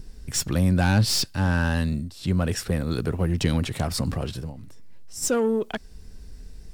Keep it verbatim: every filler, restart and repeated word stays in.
explain that, and you might explain a little bit what you're doing with your capstone project at the moment. So a